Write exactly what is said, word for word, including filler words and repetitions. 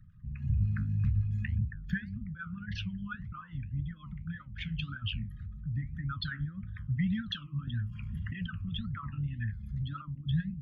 Facebook ব্যবহারের সময় প্রায় ভিডিও অটোপ্লে অপশন চলে আসে, দেখতে না চাইলেও ভিডিও চালু হয়ে যায়। এটা প্রচুর ডাটা নিয়ে নেয়। যারা বোঝেন